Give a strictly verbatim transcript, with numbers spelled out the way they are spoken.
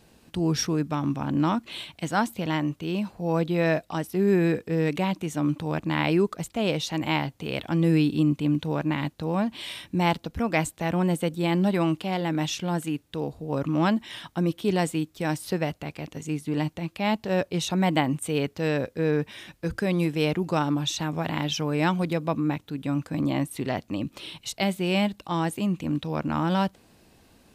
túlsúlyban vannak. Ez azt jelenti, hogy az ő gátizomtornájuk az teljesen eltér a női intim tornától, mert a progeszteron ez egy ilyen nagyon kellemes lazító hormon, ami kilazítja a szöveteket, az izületeket, és a medencét könnyűvé, rugalmassá varázsolja, hogy a baba meg tudjon könnyen születni. És ezért az intim torna alatt